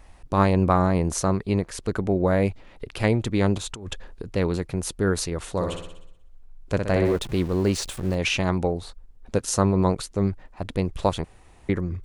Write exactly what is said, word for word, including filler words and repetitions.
By and by, in some inexplicable way, it came to be understood that there was a conspiracy afloat, that they were to be released from their shambles, that some amongst them had been plotting freedom.